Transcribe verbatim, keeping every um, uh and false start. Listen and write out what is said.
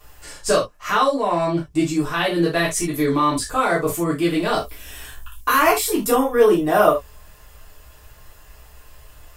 So, how long did you hide in the backseat of your mom's car before giving up? I actually don't really know.